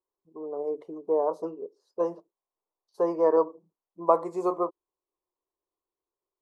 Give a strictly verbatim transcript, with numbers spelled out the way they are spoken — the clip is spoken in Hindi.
नहीं ठीक है यार, सही सही सही कह रहे हो। बाकी चीजों पे